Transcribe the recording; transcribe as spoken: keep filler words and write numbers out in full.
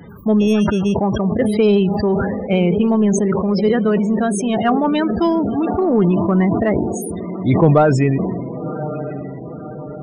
momentos ele encontra um prefeito, é, tem momentos ali com os vereadores, então assim, é um momento muito único, né, para eles. E com base